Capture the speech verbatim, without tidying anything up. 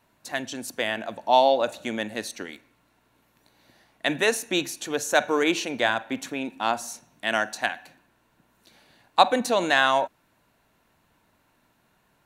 attention span of all of human history. And this speaks to a separation gap between us and our tech. Up until now,